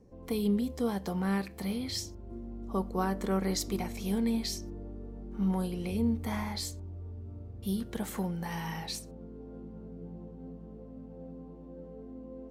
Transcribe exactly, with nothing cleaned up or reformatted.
te invito a tomar tres o cuatro respiraciones muy lentas y profundas.